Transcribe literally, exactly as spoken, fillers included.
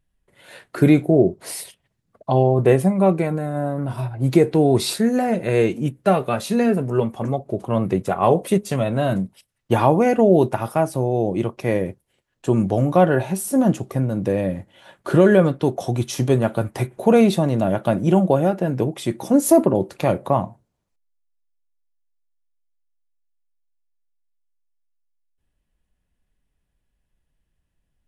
그리고 어, 내 생각에는, 아, 이게 또 실내에 있다가, 실내에서 물론 밥 먹고 그런데 이제 아홉 시쯤에는 야외로 나가서 이렇게 좀 뭔가를 했으면 좋겠는데, 그러려면 또 거기 주변 약간 데코레이션이나 약간 이런 거 해야 되는데, 혹시 컨셉을 어떻게 할까?